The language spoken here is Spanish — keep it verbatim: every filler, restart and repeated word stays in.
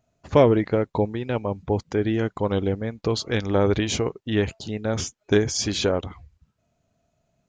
Fábrica combina mampostería con elementos en ladrillo y esquinas de sillar.